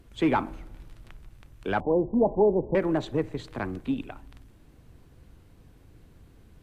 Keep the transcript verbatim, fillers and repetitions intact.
Sigamos. La poesía puede ser unas veces tranquila.